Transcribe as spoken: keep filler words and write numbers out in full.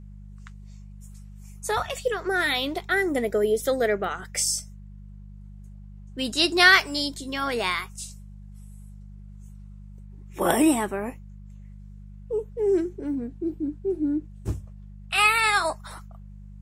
So, if you don't mind, I'm gonna go use the litter box. We did not need to know that. Whatever. Ow!